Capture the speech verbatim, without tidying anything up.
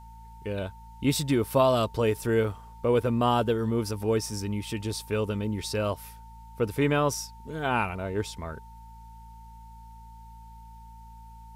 Yeah. You should do a Fallout playthrough, but with a mod that removes the voices and you should just fill them in yourself. For the females, I don't know, you're smart.